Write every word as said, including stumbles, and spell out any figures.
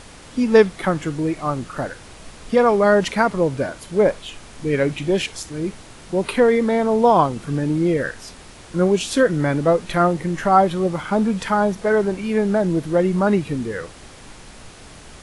he lived comfortably on credit. He had a large capital of debts which, laid out judiciously, will carry a man along for many years, and in which certain men about town contrive to live a hundred times better than even men with ready money can do.